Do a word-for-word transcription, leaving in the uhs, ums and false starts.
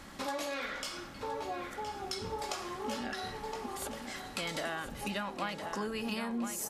And uh, if you don't like gluey hands,